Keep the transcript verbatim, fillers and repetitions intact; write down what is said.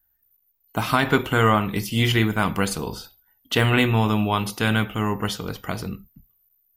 The hypopleuron is usually without bristles; generally more than one sternopleural bristle is present.